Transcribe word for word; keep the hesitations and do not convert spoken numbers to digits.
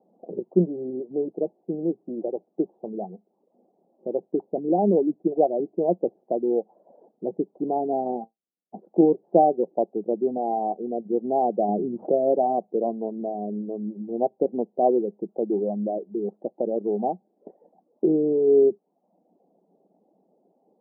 e quindi nei prossimi mesi vado spesso a Milano. Sarò spesso a Milano, l'ultima, guarda, l'ultima volta è stato la settimana scorsa che ho fatto proprio una, una giornata intera, però non, non, non ho pernottato perché poi dovevo andare, dovevo scappare a Roma. E